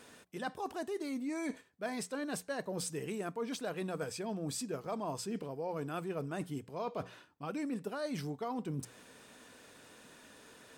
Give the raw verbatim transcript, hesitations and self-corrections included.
Et la propreté des lieux, ben c'est un aspect à considérer, hein, pas juste la rénovation, mais aussi de ramasser pour avoir un environnement qui est propre. En deux mille treize, je vous compte... Une...